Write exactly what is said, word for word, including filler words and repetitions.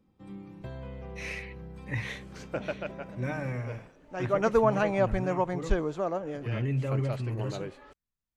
Now you've got another one hanging up in the Robin two as well, haven't you? Yeah, fantastic one that is.